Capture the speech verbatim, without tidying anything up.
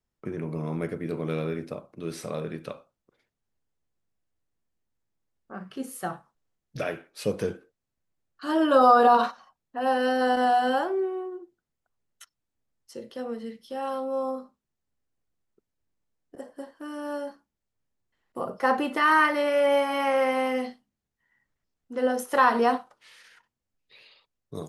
Quindi non, non ho mai capito qual è la verità, dove sta la verità. Ma chissà. Dai, so te. Allora, ehm, cerchiamo, cerchiamo. Oh, capitale dell'Australia? No,